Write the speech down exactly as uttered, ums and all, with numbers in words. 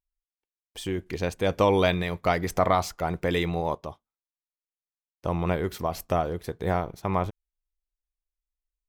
psyykkisesti ja tolleen niin kaikista raskain pelimuoto. Tommonen yksi vastaan yksi, että ihan sama